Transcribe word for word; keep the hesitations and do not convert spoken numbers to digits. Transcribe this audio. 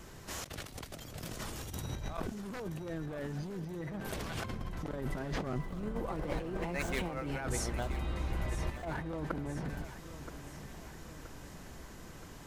Oh, game guys, G G. Right, nice one. You are the Apex Thank you for grabbing me, man. Ah, you're welcome, man.